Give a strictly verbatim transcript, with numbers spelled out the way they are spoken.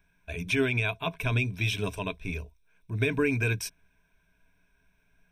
during our upcoming Visionathon appeal, remembering that it's